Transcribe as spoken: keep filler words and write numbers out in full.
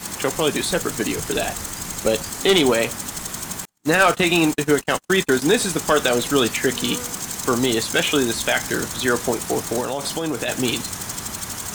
which I'll probably do a separate video for that. But anyway, now taking into account free throws, and this is the part that was really tricky for me, especially this factor of zero point four four, and I'll explain what that means.